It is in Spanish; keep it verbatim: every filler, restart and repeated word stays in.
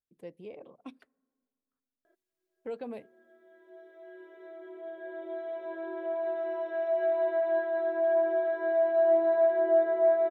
de tierra. Creo que me...